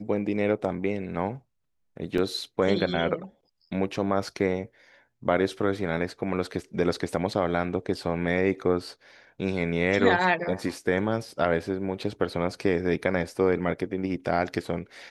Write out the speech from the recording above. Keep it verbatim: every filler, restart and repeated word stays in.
buen dinero también, ¿no? Ellos pueden ganar Sí, mucho más que varios profesionales como los que de los que estamos hablando, que son médicos, ingenieros en claro. sistemas, a veces muchas personas que se dedican a esto del marketing digital, que son